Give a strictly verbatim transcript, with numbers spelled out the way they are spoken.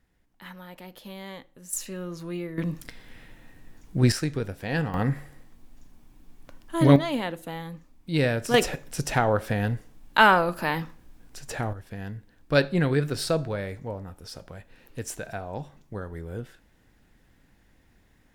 And, like, I can't. This feels weird. We sleep with a fan on. I didn't know you had a fan. Yeah, it's, like, a t- it's a tower fan. Oh, okay. It's a tower fan. But, you know, we have the subway. Well, not the subway. It's the L where we live.